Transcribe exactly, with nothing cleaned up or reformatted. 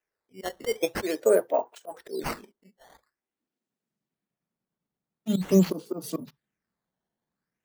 やって出てくるとやっぱ臭くて美味しいですね。うん、そうそうそうそう。